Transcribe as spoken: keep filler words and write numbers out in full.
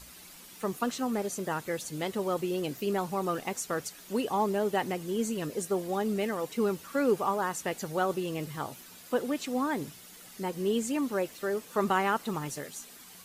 From functional medicine doctors to mental well-being and female hormone experts, we all know that magnesium is the one mineral to improve all aspects of well-being and health. But which one? Magnesium Breakthrough from Bioptimizers.